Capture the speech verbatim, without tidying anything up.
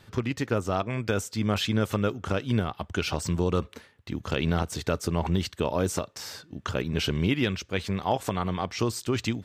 Politiker sagen, dass die Maschine von der Ukraine abgeschossen wurde. Die Ukraine hat sich dazu noch nicht geäußert. Ukrainische Medien sprechen auch von einem Abschuss durch die